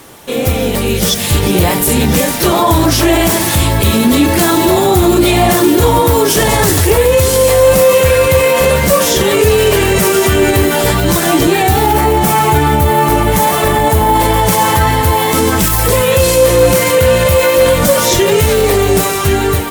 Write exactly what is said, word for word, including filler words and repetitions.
Я тебе тоже и никому не нужен крик души моей.